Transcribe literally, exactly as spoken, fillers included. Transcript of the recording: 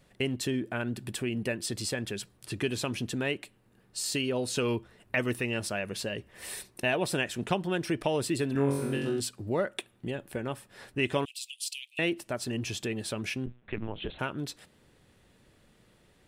into and between dense city centres. It's a good assumption to make. See also everything else I ever say. Uh, what's the next one? Complementary policies in the Northern Midlands work. Yeah, fair enough. The economy does not stagnate. That's an interesting assumption, given what's just happened.